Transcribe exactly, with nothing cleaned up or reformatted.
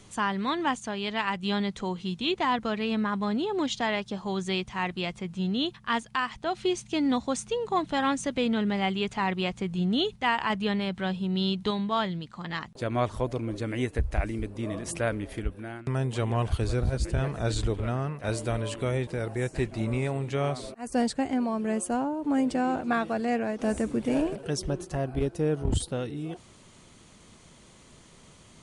سلمان و سایر ادیان توحیدی درباره مبانی مشترک حوزه تربیت دینی از اهدافی است که نخستین کنفرانس بین‌المللی تربیت دینی در ادیان ابراهیمی دنبال می‌کند. جمال خضر من جمعیت التعلیم الدینی الاسلامی فی لبنان. من جمال خضر هستم از لبنان، از دانشگاه تربیت دینی اونجاست. از دانشگاه امام رضا ما اینجا مقاله ارائه داده بودیم. قسمت تربیت روستایی.